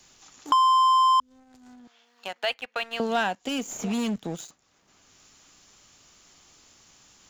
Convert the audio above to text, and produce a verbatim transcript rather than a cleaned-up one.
Я так и поняла, ты свинтус.